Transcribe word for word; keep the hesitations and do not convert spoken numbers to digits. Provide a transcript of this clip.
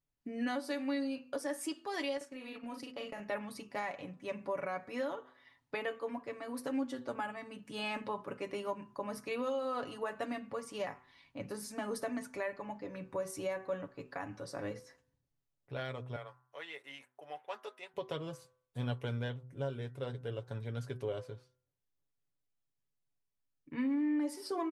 No soy muy, o sea, sí podría escribir música y cantar música en tiempo rápido, pero como que me gusta mucho tomarme mi tiempo, porque te digo, como escribo igual también poesía, entonces me gusta mezclar como que mi poesía con lo que canto, ¿sabes? Claro, claro. Oye, ¿y como cuánto tiempo tardas en aprender la letra de las canciones que tú haces? Mm, esa es